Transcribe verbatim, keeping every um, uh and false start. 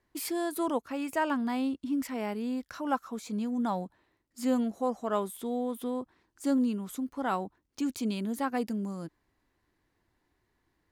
बैसो जर'खायै जालांनाय हिंसायारि खावला खावसिनि उनाव जों हर हराव ज' ज' जोंनि नसुंफोराव डिउटि नेनो जागायदोंमोन।